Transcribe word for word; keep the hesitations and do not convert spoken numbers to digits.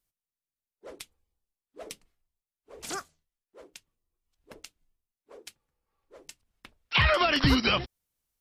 Everybody do the